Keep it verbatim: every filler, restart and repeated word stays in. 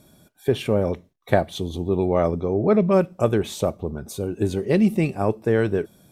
fish oil capsules a little while ago. What about other supplements? Is there anything out there that